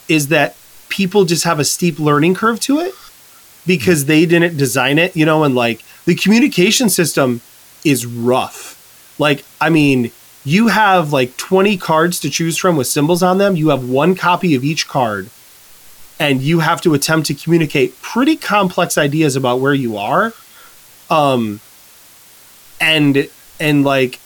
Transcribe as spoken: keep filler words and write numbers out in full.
is that people just have a steep learning curve to it because they didn't design it, you know, and like the communication system is rough. Like, I mean, you have like twenty cards to choose from with symbols on them. You have one copy of each card, and you have to attempt to communicate pretty complex ideas about where you are. Um, and, and like,